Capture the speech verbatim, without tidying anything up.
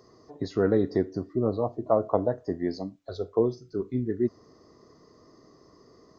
is related to philosophical collectivism as opposed to individualism.